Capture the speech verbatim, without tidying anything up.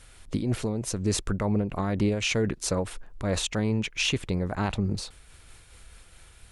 The influence of this predominant idea showed itself by a strange shifting of atoms.